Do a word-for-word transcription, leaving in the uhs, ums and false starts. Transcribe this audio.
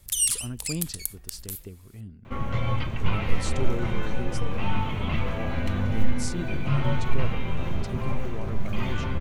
was unacquainted with the state they were in. When they stood over against them, they could see them coming together, taking the water by measure.